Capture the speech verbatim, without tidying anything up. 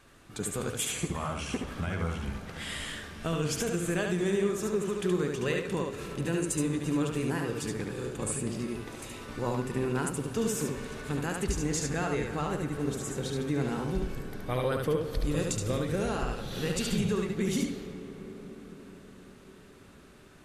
Čestovaći. Važno, najvažnije. Ali šta da se radi, meni je u svakom slučaju uvek lepo i danas će mi biti možda i najlepše kada je poslednji živi u ovom terenu nastup. To su fantastični Neša Galija. Hvala ti puno što si došao još divan album. Hvala lepo. I večiti, da, večiti idoli.